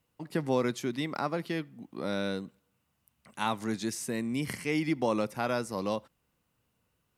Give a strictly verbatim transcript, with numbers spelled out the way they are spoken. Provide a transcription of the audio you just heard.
که وارد شدیم اول که اوریج سنی خیلی بالاتر از حالا